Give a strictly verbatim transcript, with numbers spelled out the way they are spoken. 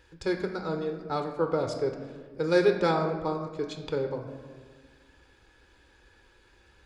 had taken the onion out of her basket and laid it down upon the kitchen table.